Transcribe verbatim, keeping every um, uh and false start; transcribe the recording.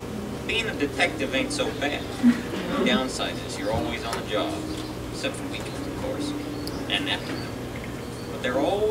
Being a detective ain't so bad. The downside is you're always on the job. Except for weekends, of course. And afternoon. But they're always